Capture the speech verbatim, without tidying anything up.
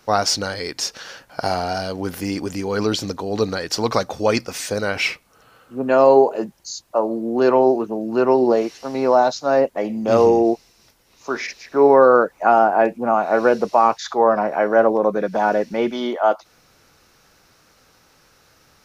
last night uh, with the with the Oilers and the Golden Knights. It looked like quite the finish. You know, it's a little it was a little late for me last night. I know mm-hmm. for sure. Uh, I you know I read the box score and I, I read a little bit about it. Maybe uh,